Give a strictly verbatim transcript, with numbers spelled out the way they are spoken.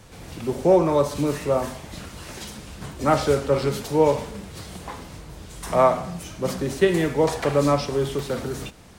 духовного смысла, наше торжество о воскресении Господа нашего Иисуса Христа.